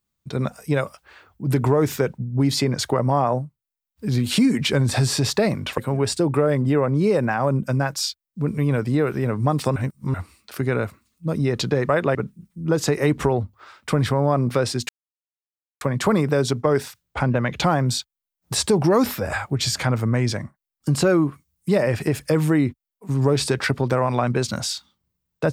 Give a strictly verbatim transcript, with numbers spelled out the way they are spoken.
And, you know, the growth that we've seen at Square Mile is huge and has sustained. We're still growing year on year now. And, and that's, you know, the year, you know, month on, if we get a, not year to date, right? Like, but let's say April twenty twenty-one versus twenty twenty, those are both pandemic times. There's still growth there, which is kind of amazing. And so, yeah, if, if every roaster tripled their online business, that's